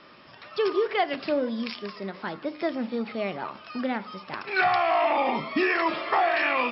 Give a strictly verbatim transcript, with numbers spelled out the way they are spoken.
Dude, you guys are totally useless in a fight. This doesn't feel fair at all. I'm gonna have to stop. No! You failed!